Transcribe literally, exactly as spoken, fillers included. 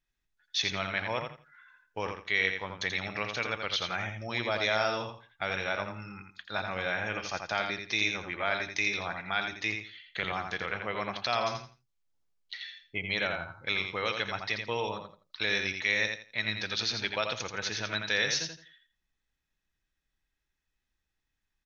sino al mejor, porque contenía un roster de personajes muy variados, agregaron las novedades de los Fatality, los Vivality, los Animality, que en los anteriores juegos no estaban. Y mira, el juego al que más tiempo le dediqué en Nintendo sesenta y cuatro fue precisamente ese.